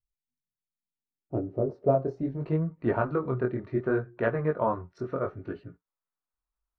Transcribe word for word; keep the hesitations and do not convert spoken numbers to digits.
Anfangs plante Stephen King, die Handlung unter dem Titel "Getting It On" zu veröffentlichen.